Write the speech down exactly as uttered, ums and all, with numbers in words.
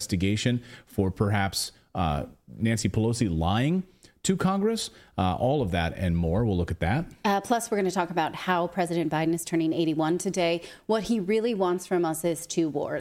investigation for perhaps uh, Nancy Pelosi lying to Congress. Uh, all of that and more. We'll look at that. Uh, plus, we're going to talk about how President Biden is turning eighty-one today. What he really wants from us is two wars.